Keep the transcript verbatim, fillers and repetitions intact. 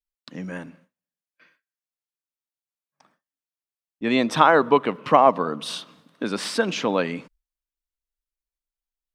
Amen. Yeah, the entire book of Proverbs is essentially